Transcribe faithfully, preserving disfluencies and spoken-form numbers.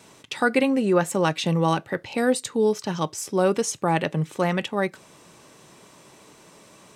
targeting the U S election while it prepares tools to help slow the spread of inflammatory